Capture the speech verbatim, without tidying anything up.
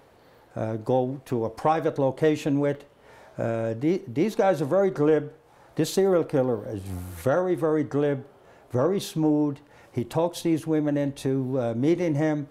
uh, go to a private location with. Uh, the, these guys are very glib. This serial killer is very, very glib, very smooth. He talks these women into uh, meeting him.